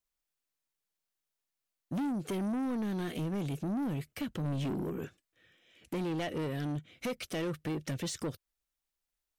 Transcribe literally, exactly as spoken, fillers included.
Vintermånaderna är väldigt mörka på Muir, den lilla ön högt där uppe utanför Skott.